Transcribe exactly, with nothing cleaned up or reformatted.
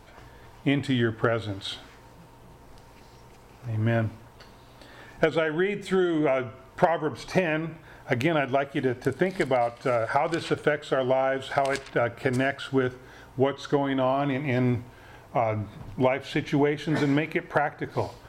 into your presence. Amen. As I read through uh, Proverbs ten, again, I'd like you to, to think about uh, how this affects our lives, how it uh, connects with what's going on in, in uh, life situations, and make it practical.